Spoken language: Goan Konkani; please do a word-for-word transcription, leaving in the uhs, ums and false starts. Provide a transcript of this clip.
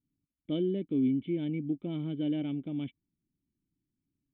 तल्हे कवींची आनी बुकां आहा जाल्यार आमकां मातशें